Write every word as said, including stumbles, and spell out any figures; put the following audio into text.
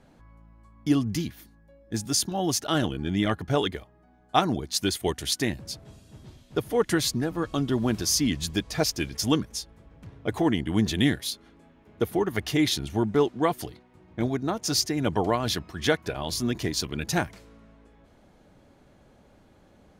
Ile d'If is the smallest island in the archipelago, on which this fortress stands. The fortress never underwent a siege that tested its limits. According to engineers, the fortifications were built roughly and would not sustain a barrage of projectiles in the case of an attack.